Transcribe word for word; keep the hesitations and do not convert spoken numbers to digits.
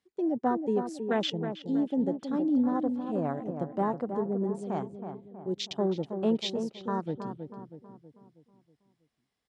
Something about the expression of even the tiny knot of hair at the back of the woman's head, which told of anxious poverty.